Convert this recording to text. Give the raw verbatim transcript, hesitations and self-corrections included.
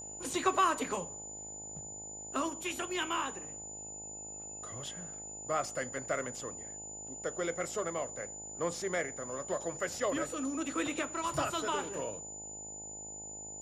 Psicopatico! Ha ucciso mia madre! Cosa? Basta inventare menzogne. Tutte quelle persone morte non si meritano la tua confessione. Io sono uno di quelli che ha provato Sta a salvarle. Seduto.